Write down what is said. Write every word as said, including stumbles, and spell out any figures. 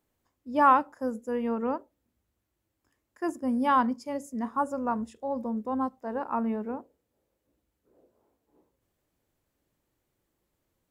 Yağ kızdırıyorum. Kızgın yağın içerisine hazırlamış olduğum donatları alıyorum.